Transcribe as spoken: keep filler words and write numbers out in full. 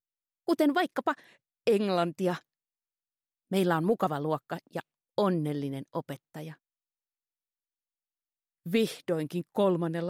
kuten vaikkapa englantia. Meillä on mukava luokka ja onnellinen opettaja. Vihdoinkin kolmannella